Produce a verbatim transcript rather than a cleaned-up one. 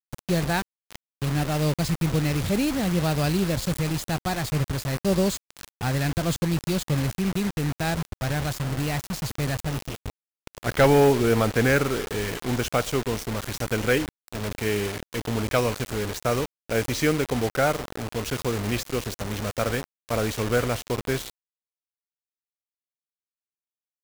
izquierda, que no ha dado casi tiempo ni a digerir, ha llevado al líder socialista, para sorpresa de todos, a adelantar los comicios con el fin de intentar parar la sangría si se espera hasta diciembre. Acabo de mantener eh, un despacho con Su Majestad el Rey, en el que he comunicado al jefe del Estado la decisión de convocar un Consejo de Ministros esta misma tarde para disolver las Cortes